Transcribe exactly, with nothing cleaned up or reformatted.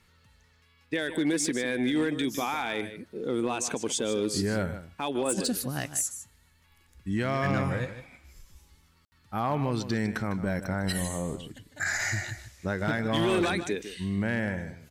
Derek, we miss you, man. You were in Dubai over the last couple shows. Yeah. How was it? Such a flex. Yo, I know, right? I almost didn't come back. I ain't gonna hold you. Like I ain't gonna. You really liked it, man.